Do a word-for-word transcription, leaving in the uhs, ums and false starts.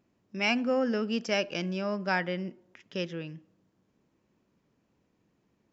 Mango Logitech and Neo Garden Catering